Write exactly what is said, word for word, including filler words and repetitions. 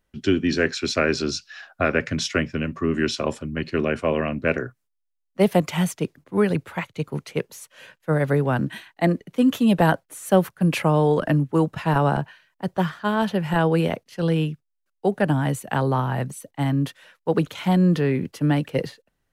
do these exercises uh, that can strengthen, improve yourself, and make your life all around better. They're fantastic, really practical tips for everyone. And thinking about self-control and willpower at the heart of how we actually organise our lives and what we can do to make it